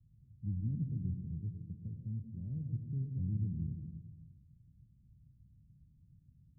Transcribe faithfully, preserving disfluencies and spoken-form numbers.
לבנות את הגשר הזה שפתחה אישה נפלאה דוקטור עליזה בלוך.